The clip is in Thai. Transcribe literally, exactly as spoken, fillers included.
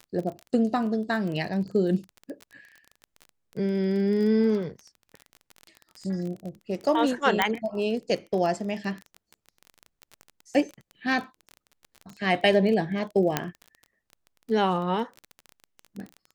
แล้วแบบตึ้งตั้งตึ้งตั้งอย่างเงี้ยกลางคืนอืมอืมโอเคก็มีเพราะก่อมีนหน้านี้ตอนนี้เจ็ดตัวใช่ไหมคะเอ้ยห้าขายไปตอนนี้เหลือห้าตัวหรอ